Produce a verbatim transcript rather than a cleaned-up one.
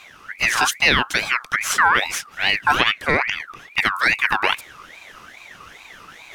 It's just better to have the stories, right?